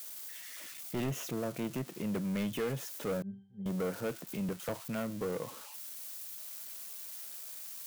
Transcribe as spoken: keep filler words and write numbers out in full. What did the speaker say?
It is located in the Major Stone neighborhood in the Faulkner Borough.